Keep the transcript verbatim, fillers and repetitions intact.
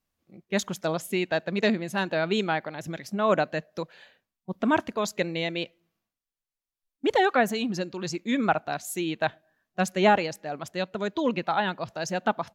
keskustella siitä, että miten hyvin sääntöjä on viime aikoina esimerkiksi noudatettu. Mutta Martti Koskenniemi, mitä jokaisen ihmisen tulisi ymmärtää siitä tästä järjestelmästä, jotta voi tulkita ajankohtaisia tapahtumia